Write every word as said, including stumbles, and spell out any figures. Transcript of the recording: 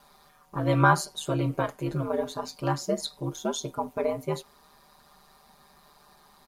Además, suele impartir numerosas clases, cursos y conferencias.